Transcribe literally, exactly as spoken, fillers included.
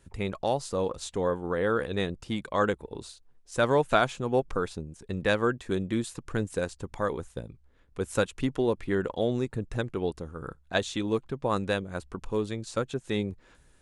contained also a store of rare and antique articles. Several fashionable persons endeavored to induce the princess to part with them, but such people appeared only contemptible to her, as she looked upon them as proposing such a thing